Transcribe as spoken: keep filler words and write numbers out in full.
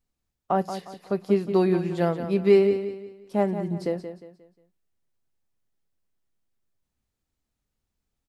Aç fakir doyuracağım gibi kendince.